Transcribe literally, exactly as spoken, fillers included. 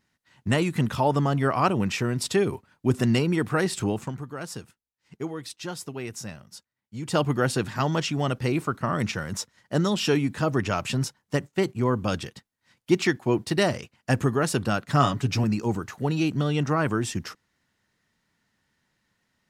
Now you can call them on your auto insurance too with the Name Your Price tool from Progressive. It works just the way it sounds. You tell Progressive how much you want to pay for car insurance, and they'll show you coverage options that fit your budget. Get your quote today at Progressive dot com to join the over twenty-eight million drivers who... Tr-